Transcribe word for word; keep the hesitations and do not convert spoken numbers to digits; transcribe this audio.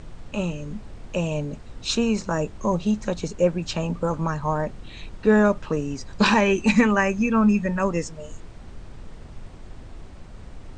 And and she's like, "Oh, he touches every chamber of my heart." Girl, please. Like like you don't even know this man.